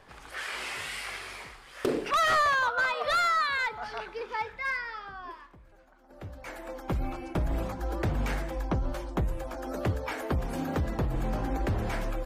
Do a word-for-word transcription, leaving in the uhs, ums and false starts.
¡Oh, my God! ¡Lo que faltaba!